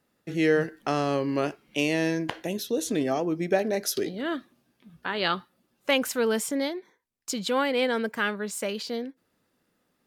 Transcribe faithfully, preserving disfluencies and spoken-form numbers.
here. Um, and thanks for listening, y'all. We'll be back next week. Yeah. Bye, y'all. Thanks for listening. To join in on the conversation,